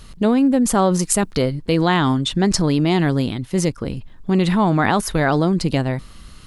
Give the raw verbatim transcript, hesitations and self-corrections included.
Knowing themselves accepted, they lounge, mentally, mannerly, and physically, when at home or elsewhere alone together.